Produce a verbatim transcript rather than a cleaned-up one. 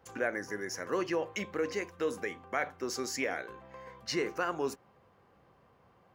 planes de desarrollo y proyectos de impacto social. Llevamos